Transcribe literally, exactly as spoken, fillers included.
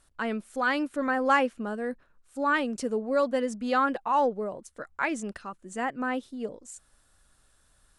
I am flying for my life, Mother, flying to the world that is beyond all worlds, for Eisenkopf is at my heels."